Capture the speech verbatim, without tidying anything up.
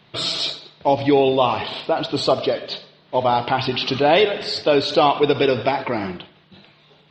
of your life. That's the subject of our passage today. Let's though start with a bit of background.